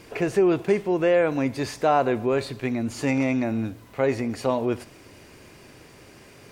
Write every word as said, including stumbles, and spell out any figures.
Because there were people there and we just started worshipping and singing and praising song with